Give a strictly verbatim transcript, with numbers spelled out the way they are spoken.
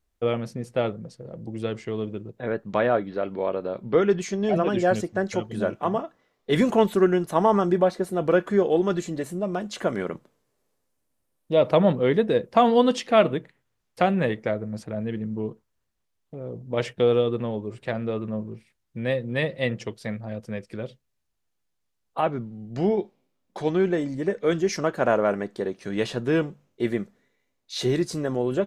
vermesini isterdim mesela. Bu güzel bir şey olabilirdi. Evet, bayağı güzel bu arada. Böyle düşündüğün Sen ne zaman düşünüyorsun gerçekten mesela çok bunun güzel. hakkında? Ama evin kontrolünü tamamen bir başkasına bırakıyor olma düşüncesinden ben çıkamıyorum. Ya tamam öyle de. Tamam onu çıkardık. Sen ne eklerdin mesela ne bileyim bu e, başkaları adına olur, kendi adına olur. Ne ne en çok senin hayatını etkiler? Abi bu konuyla ilgili önce şuna karar vermek gerekiyor. Yaşadığım evim şehir içinde mi olacak